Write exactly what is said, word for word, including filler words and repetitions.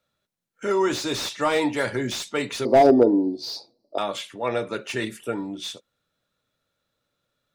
"Who is this stranger who speaks of omens?" asked one of the chieftains.